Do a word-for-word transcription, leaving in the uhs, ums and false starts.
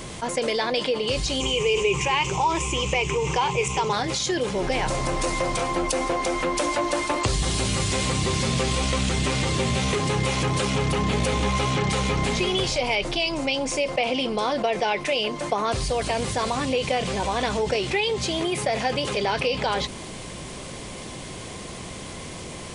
से मिलाने के लिए चीनी रेलवे ट्रैक और सी पैक रूट का इस्तेमाल शुरू हो गया। चीनी शहर किंगमिंग से पहली माल बरदार ट्रेन पाँच सौ टन सामान लेकर रवाना हो गई। ट्रेन चीनी सरहदी इलाके काश